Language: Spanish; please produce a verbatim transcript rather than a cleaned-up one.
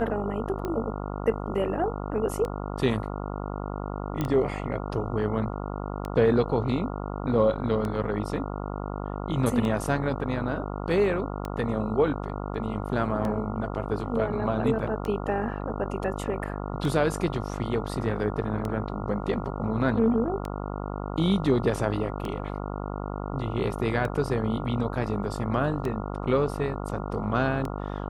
arragonadito como de, de lado, algo así. Sí. Y yo, ay, gato huevón. Entonces lo cogí, lo, lo, lo revisé y no sí. tenía sangre, no tenía nada, pero tenía un golpe, tenía inflamada una parte de su la, maldita. La patita, la patita chueca. Tú sabes que yo fui auxiliar de veterinario durante un buen tiempo, como un año. Uh-huh. Y yo ya sabía qué era. Dije, este gato se vino cayéndose mal del closet, saltó mal,